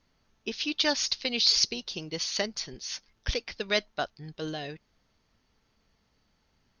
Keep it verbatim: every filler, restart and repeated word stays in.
If you just finished speaking this sentence, click the red button below.